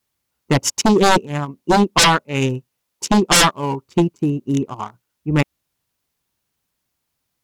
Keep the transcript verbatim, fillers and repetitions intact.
That's T A M E R A T R O T T E R. You may